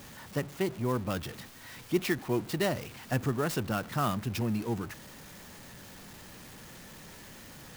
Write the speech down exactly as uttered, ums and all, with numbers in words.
that fit your budget. Get your quote today at progressive dot com to join the over